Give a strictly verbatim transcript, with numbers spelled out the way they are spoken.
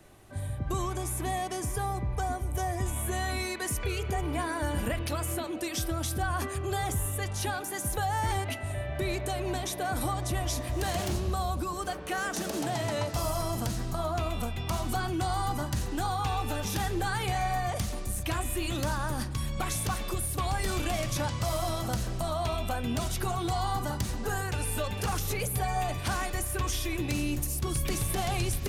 Bude sve bez obaveze i bez pitanja. Rekla sam ti što šta, ne sećam se sveg. Pitaj me šta hoćeš, ne mogu da kažem ne. Ova, ova, ova nova, nova žena je zgazila baš svaku svoju reč. A ova, ova noć ko lova brzo troši se. Hajde sruši mit, spusti se isti.